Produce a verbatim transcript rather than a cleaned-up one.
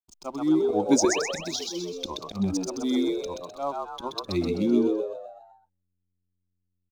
W or visit industry dot n s w dot gov dot a u.